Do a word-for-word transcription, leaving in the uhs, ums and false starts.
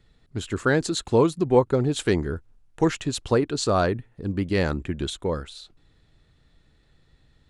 Mister Francis closed the book on his finger, pushed his plate aside, and began to discourse.